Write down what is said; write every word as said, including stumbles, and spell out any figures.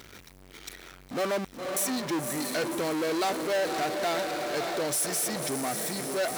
Nɔnɔmesi dzogoe etɔ̃ le la ƒe tata etɔ̃ sisi dzomafi ƒe